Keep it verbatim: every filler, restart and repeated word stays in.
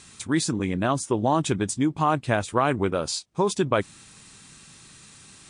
recently announced the launch of its new podcast Ride With Us, hosted by